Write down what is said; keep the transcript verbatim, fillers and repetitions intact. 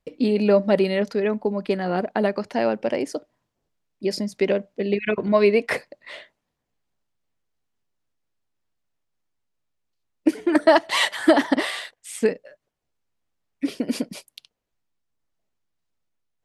y los marineros tuvieron como que nadar a la costa de Valparaíso. Y eso inspiró el, el libro Moby Dick. Sí.